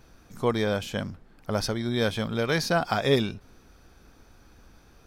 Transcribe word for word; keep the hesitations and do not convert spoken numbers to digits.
misericordia de Hashem, a la sabiduría de Hashem. Le reza a él.